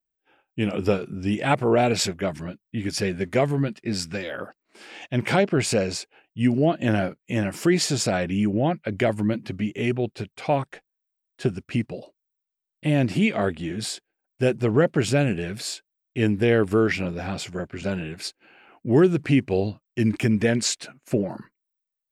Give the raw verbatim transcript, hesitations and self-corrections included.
You know, the, the apparatus of government, you could say the government is there. And Kuyper says you want in a in a free society, you want a government to be able to talk to the people. And he argues that the representatives in their version of the House of Representatives were the people in condensed form.